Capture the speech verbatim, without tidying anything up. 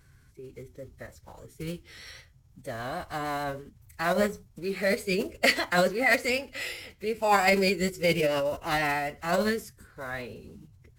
is the best policy. Duh. Um, I was rehearsing. I was rehearsing before I made this video, and I was crying.